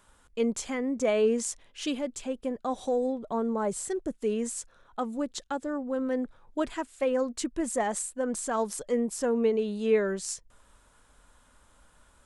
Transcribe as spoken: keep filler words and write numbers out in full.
In ten days she had taken a hold on my sympathies, of which other women would have failed to possess themselves in so many years.